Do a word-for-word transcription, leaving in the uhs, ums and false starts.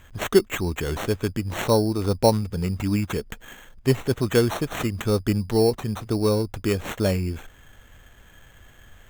The scriptural Joseph had been sold as a bondman into Egypt. This little Joseph seemed to have been brought into the world to be a slave.